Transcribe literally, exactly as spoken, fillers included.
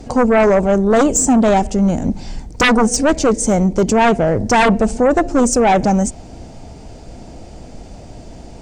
rollover late Sunday afternoon. Douglas Richardson, the driver, died before the police arrived on the scene.